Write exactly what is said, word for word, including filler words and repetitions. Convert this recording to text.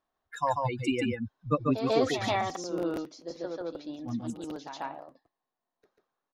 carpe diem, but with caution. His parents moved to the Philippines when he was a child.